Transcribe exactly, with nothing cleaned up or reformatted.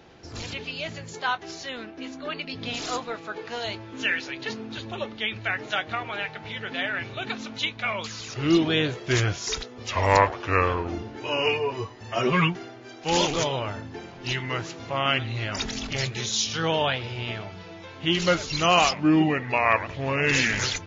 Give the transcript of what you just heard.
And if he isn't stopped soon, it's going to be game over for good. Seriously, just just pull up GameFAQs dot com on that computer there and look up some cheat codes. Who is this? Taco. Oh, I don't know. Fulgor, you must find him and destroy him. He must not ruin my plan.